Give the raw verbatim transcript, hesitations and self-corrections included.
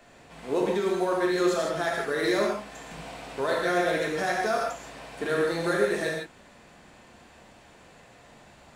We'll be doing more videos on Packet Radio. But right now I gotta get packed up, get everything ready to head